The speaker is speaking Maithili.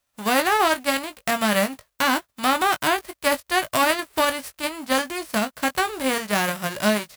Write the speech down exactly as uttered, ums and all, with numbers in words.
वोइला ऑर्गेनिक एमारैंथ आ मामा अर्थ कैस्टर ऑयल फॉर स्किन जल्दी सँ खत्म भेल जा रहल अछि।